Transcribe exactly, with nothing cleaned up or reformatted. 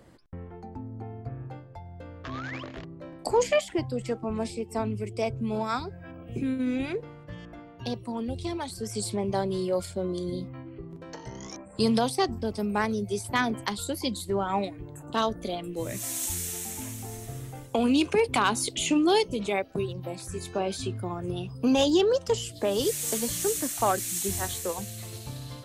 Kush është këtu që po më shqetëson vërtet mua? Hmm? E po, nuk jam ashtu si që mendoni jo fëmijë. Ju ndoshta do të mbani distancë ashtu si që dua unë, pa u trembur. Unë i përkas shumë lloje të gjarpërimbesh, si që po e shikoni. Ne jemi të shpejtë dhe shumë të fortë gjithashtu.